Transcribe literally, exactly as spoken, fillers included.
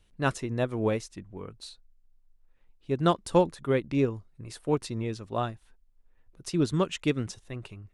Natty never wasted words. He had not talked a great deal in his fourteen years of life, but he was much given to thinking.